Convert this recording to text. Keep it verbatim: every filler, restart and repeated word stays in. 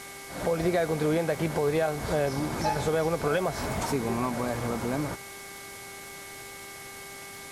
política del contribuyente aquí podría eh, resolver algunos problemas. Sí, como no puede resolver problemas.